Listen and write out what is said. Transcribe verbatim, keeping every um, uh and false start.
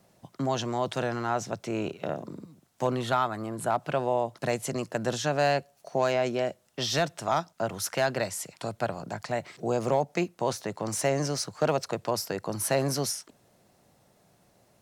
možemo otvoreno nazvati ponižavanjem zapravo predsjednika države koja je žrtva ruske agresije. To je prvo. Dakle, u Europi postoji konsenzus, u Hrvatskoj postoji konsenzus